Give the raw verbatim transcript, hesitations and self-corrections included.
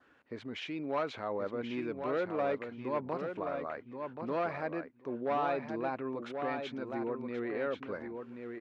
His machine was, however, neither bird-like nor butterfly-like, nor had it the wide lateral expansion of the ordinary airplane.